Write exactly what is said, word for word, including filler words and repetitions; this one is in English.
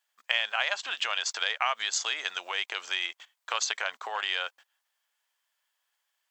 And I asked her to join us today, obviously, in the wake of the Costa Concordia